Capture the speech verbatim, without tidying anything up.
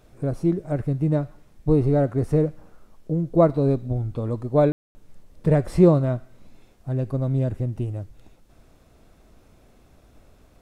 Brasil, Argentina puede llegar a crecer un cuarto de punto, lo que cual tracciona a la economía argentina.